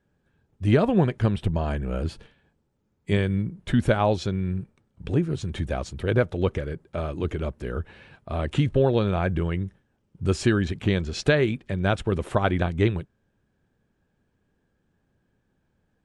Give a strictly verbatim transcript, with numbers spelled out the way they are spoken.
The other one that comes to mind was in two thousand, I believe it was in two thousand three. I'd have to look at it, uh, look it up there. Uh, Keith Moreland and I doing the series at Kansas State, and that's where the Friday night game went.